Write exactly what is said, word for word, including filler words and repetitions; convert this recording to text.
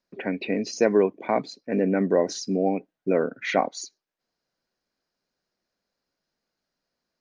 contains several pubs and a number of smaller shops.